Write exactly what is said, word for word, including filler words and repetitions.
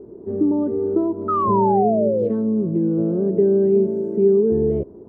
một góc trời trăng nửa đời siêu lệ.